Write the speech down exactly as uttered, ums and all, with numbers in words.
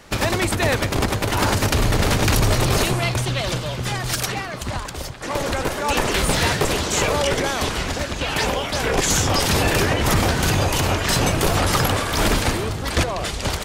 Enemy standing! Two wrecks available. Oh, we got a shot! Oh, we're down!